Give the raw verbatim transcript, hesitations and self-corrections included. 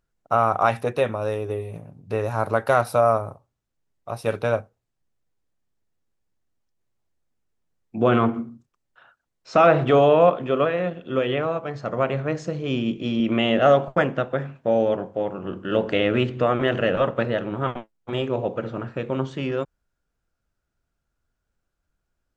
a, a este tema de, de, de dejar la casa a cierta edad? Bueno, sabes, yo, yo lo he, lo he llegado a pensar varias veces y, y me he dado cuenta, pues, por, por lo que he visto a mi alrededor, pues, de algunos amigos o personas que he conocido